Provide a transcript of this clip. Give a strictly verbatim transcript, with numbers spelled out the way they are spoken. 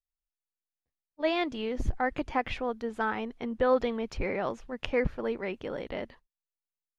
Land use, architectural design, and building materials were carefully regulated.